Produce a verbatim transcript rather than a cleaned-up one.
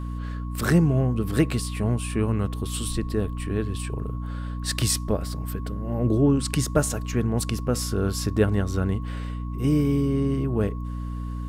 vraiment de vraies questions sur notre société actuelle et sur le, ce qui se passe en fait. En gros, ce qui se passe actuellement, ce qui se passe euh, ces dernières années. Et ouais,